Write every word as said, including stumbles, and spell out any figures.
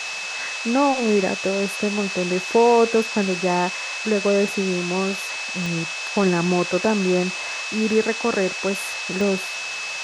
No, mira, todo este montón de fotos, cuando ya luego decidimos, eh, con la moto también ir y recorrer, pues, los